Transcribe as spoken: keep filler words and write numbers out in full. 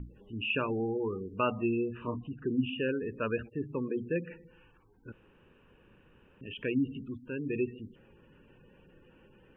Tixao, Bade, Francisco Michel eta bertze zonbeitek eskaini zituzten berezi.